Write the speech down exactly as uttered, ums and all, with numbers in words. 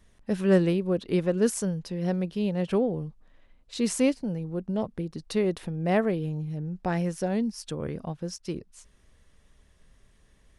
If Lily would ever listen to him again at all, she certainly would not be deterred from marrying him by his own story of his debts.